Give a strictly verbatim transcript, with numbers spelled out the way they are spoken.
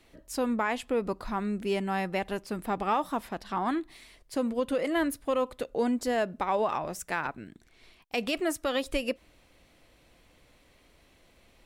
Zum Beispiel bekommen wir neue Werte zum Verbrauchervertrauen, zum Bruttoinlandsprodukt und äh, Bauausgaben. Ergebnisberichte gibt